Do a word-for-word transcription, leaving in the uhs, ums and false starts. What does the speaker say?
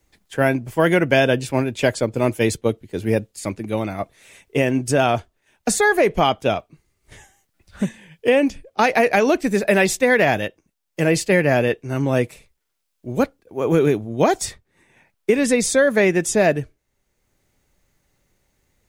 trying before I go to bed, I just wanted to check something on Facebook because we had something going out, and uh, a survey popped up, and I, I, I looked at this and I stared at it, and I stared at it, and I'm like, what? Wait, wait, wait, what? It is a survey that said,